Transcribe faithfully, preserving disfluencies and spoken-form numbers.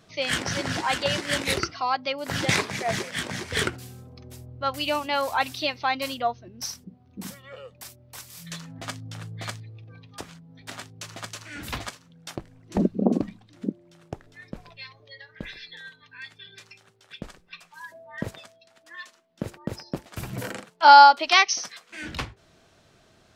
things and I gave them this cod, they would lead us to treasure. But we don't know, I can't find any dolphins. Uh, pickaxe?